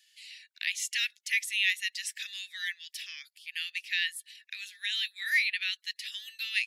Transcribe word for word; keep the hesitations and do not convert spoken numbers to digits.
I stopped texting you. I said, just come over and we'll talk, you know, because I was really worried about the tone going.